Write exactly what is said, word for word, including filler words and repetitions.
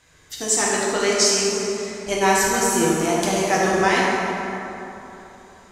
Financiamento coletivo, Renasce Museu, né? Que arrecadou mais